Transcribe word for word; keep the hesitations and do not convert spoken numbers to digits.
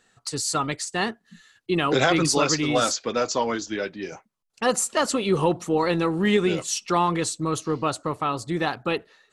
to some extent. You know, it happens less and less, but that's always the idea. That's that's what you hope for, and the really yeah. strongest, most robust profiles do that. But